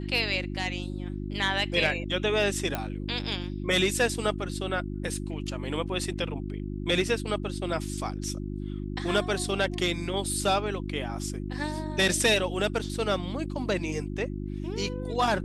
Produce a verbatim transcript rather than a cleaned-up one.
que ver, cariño. Nada que Mira, ver. Yo te voy a decir algo. Uh-uh. Melissa es una persona, escúchame, no me puedes interrumpir. Melissa es una persona falsa. Una ah. persona que no sabe lo que hace. Ah. Tercero, una persona muy conveniente. Mm. Y cuarto,